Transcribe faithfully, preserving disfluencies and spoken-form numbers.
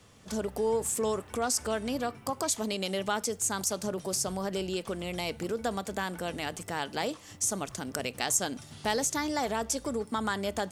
हरूको floor cross गर्ने र caucus भनिने निर्वाचित सांसदहरूको समूहले लिएको निर्णय विरुद्ध मतदान गर्ने अधिकारलाई समर्थन गरेका छन्। प्यालेस्टाइनलाई राज्यको रूपमा मान्यता